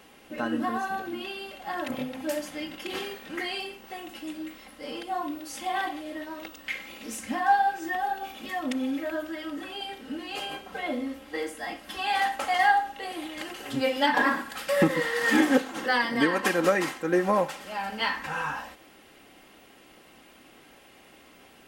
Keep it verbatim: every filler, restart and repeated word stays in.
다른 Ganda. Hindi mo tinuloy. Tuloy mo. Ganda.